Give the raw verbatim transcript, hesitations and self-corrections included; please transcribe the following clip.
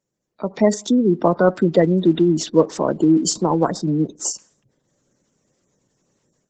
A pesky reporter pretending to do his work for a day is not what he needs.